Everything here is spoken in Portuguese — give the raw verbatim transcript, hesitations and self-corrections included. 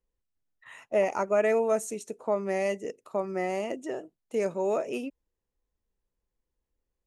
É, agora eu assisto comédia, comédia, terror e